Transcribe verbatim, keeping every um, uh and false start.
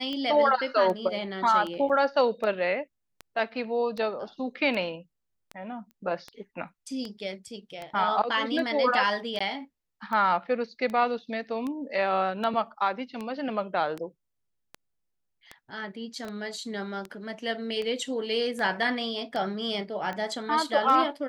नई लेवल थोड़ा पे सा पानी ऊपर, रहना हाँ चाहिए। थोड़ा सा ऊपर रहे, ताकि वो जब सूखे नहीं, है ना, बस इतना। ठीक है ठीक है, हाँ, अ, और पानी उसमें मैंने थोड़ा, डाल दिया है। हाँ फिर उसके बाद उसमें तुम अ, नमक, आधी चम्मच नमक डाल दो। आधी चम्मच नमक मतलब मेरे छोले ज्यादा नहीं है, कम ही है, तो आधा हाँ चम्मच तो डालूं आ, या